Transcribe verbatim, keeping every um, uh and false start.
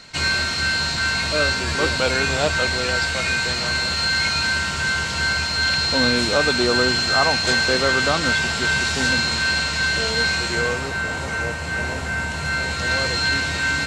Look better than that ugly ass fucking thing on there. Well, the other deal is, I don't think they've ever done this with just the steam engine. Yeah, this video of it.